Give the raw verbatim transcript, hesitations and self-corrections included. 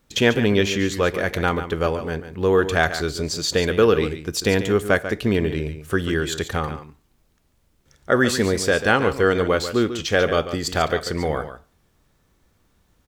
championing issues like economic development, lower taxes, and sustainability that stand to affect the community for years to come. I recently sat down with her in the West Loop to chat about these topics and more.